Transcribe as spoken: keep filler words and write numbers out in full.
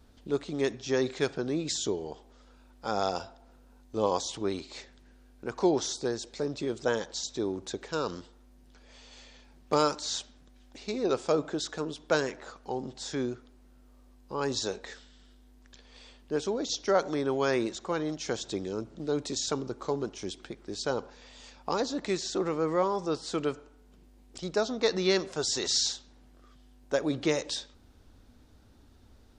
looking at Jacob and Esau uh, last week. And of course, there's plenty of that still to come. But here the focus comes back onto Isaac. Now, it's always struck me in a way, it's quite interesting. I noticed some of the commentaries pick this up. Isaac is sort of a rather sort of, he doesn't get the emphasis that we get